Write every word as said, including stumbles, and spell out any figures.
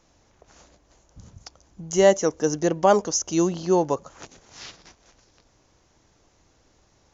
дятелка сбербанковский уебок